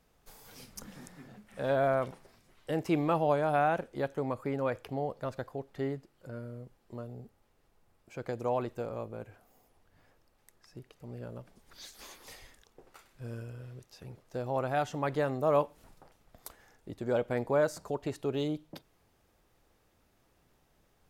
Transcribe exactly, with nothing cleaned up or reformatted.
Eh, en timme har jag här, hjärt-lungmaskin och ECMO, ganska kort tid. Eh, men försöker dra lite över sikt om det gäller. Eh, vi tänkte ha det här som agenda då. Lite vi gör det på N K S, kort historik.